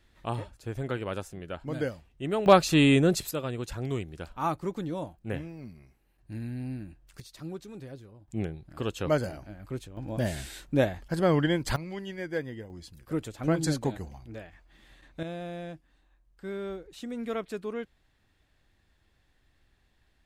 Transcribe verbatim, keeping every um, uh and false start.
아, 제 생각이 맞았습니다. 뭔데요? 네. 이명박 씨는 집사가 아니고 장노입니다. 아, 그렇군요. 네. 음, 음 그치, 장모쯤은 돼야죠. 네, 그렇죠. 맞아요. 네, 그렇죠. 뭐. 네. 네. 하지만 우리는 장문인에 대한 얘기를 하고 있습니다. 그렇죠. 프란치스코 교황. 네. 에, 그 시민결합제도를